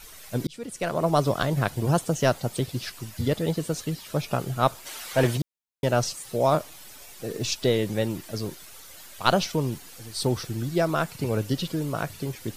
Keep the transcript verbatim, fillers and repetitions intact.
Ähm, ich würde jetzt gerne aber noch mal so einhaken. Du hast das ja tatsächlich studiert, wenn ich jetzt das richtig verstanden habe. Weil wie mir das vorstellen, wenn, also war das schon Social Media Marketing oder Digital Marketing, spielt